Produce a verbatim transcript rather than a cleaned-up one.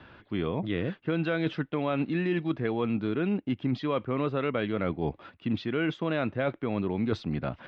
있고요. 예. 현장에 출동한 일일구 대원들은 이 김 씨와 변호사를 발견하고 김 씨를 손해안 대학병원으로 옮겼습니다.